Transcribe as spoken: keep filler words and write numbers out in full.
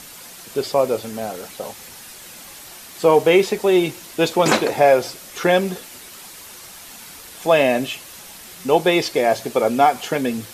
This saw doesn't matter. So, so basically, this one has trimmed flange, no base gasket, but I'm not trimming